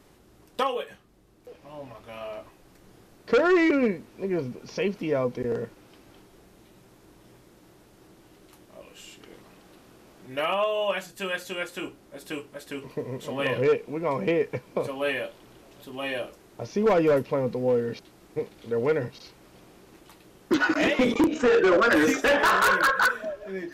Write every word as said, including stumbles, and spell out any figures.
Throw it! Oh my god. Curry niggas safety out there. Oh shit. No, that's a two, that's two, that's two. That's two, that's two. It's a layup. We're gonna hit. We're gonna hit. It's a layup. It's a layup. I see why you like playing with the Warriors. They're winners. Hey! He said they're winners.